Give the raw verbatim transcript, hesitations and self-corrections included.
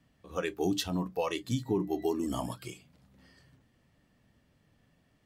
ঘরে পৌঁছানোর পরে কি করব বলুন আমাকে।